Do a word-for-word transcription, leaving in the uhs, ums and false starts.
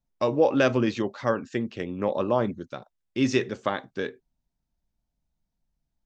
at what level is your current thinking not aligned with that? Is it the fact that